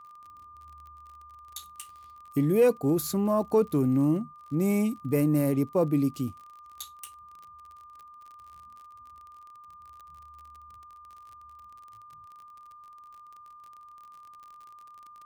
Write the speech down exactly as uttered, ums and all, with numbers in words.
Ìlú Èkó súnmọ́ Cotonou ní Benin Republic.